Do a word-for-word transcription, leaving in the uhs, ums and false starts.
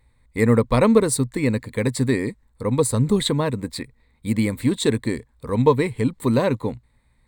என்னோட பரம்பர சொத்து எனக்கு கிடைச்சது ரொம்ப சந்தோஷமா இருந்துச்சு, இது என் ஃப்யூச்சருக்கு ரொம்பவே ஹெல்ப்ஃபுல்லா இருக்கும்.